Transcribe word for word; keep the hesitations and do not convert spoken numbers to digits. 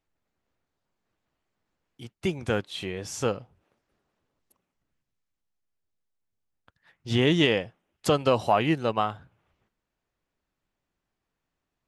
一定的角色。爷爷真的怀孕了吗？